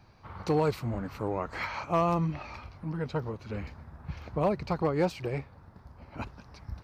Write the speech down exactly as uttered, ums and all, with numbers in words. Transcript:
Delightful morning for a walk. Um, what am I going to talk about today? Well, I could talk about yesterday.